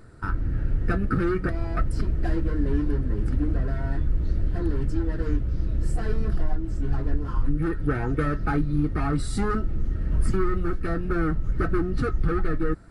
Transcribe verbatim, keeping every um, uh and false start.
咁佢個設計嘅理念嚟自邊度咧？係嚟自我哋西漢時候嘅南越王嘅第二代孫趙末嘅墓入邊出土嘅嘅。